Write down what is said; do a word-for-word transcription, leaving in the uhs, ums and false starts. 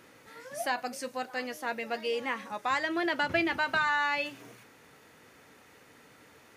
sa pagsuporta nyo sa aming mag-iina. O, paalam muna. Bye-bye na. Bye-bye.